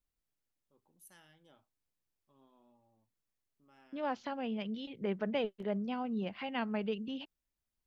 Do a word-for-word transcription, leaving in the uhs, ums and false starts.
Ờ, cũng xa ấy nhở. Ờ, mà Nhưng mà sao mày lại nghĩ đến vấn đề gần nhau nhỉ? Hay là mày định đi